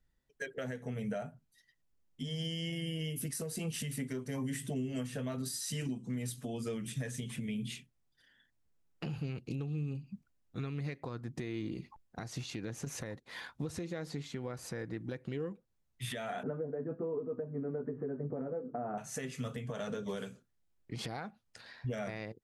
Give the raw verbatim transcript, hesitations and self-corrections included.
Para recomendar. E ficção científica, eu tenho visto uma chamada Silo com minha esposa ulti- recentemente. Uhum, Não, eu não me recordo de ter assistido essa série. Você já assistiu a série Black Mirror? Já, na verdade, eu tô, eu tô terminando a terceira temporada, a sétima temporada agora. Já? Já. É,